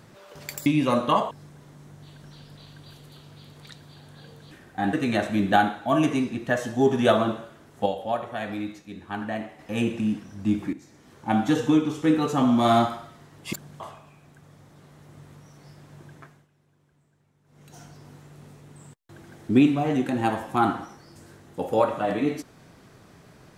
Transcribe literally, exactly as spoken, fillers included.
Cheese on top. And everything has been done. Only thing, it has to go to the oven for forty-five minutes in one hundred eighty degrees. I'm just going to sprinkle some uh, cheese. Meanwhile, you can have a fun for forty-five minutes.